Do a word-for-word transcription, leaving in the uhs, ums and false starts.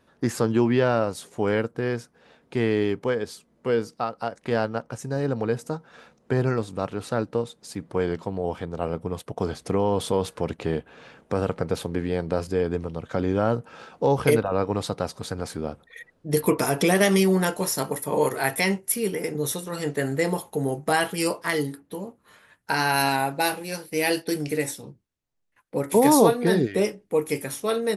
Y son lluvias fuertes que pues, pues a, a- que a na- casi nadie le molesta, pero en los barrios altos sí puede como generar algunos pocos destrozos porque pues de repente son viviendas de, de menor calidad o Eh, generar algunos atascos en la ciudad. Disculpa, aclárame una cosa, por favor. Acá en Chile nosotros entendemos como barrio alto a barrios de alto ingreso, porque Oh, ok. casualmente, porque casualmente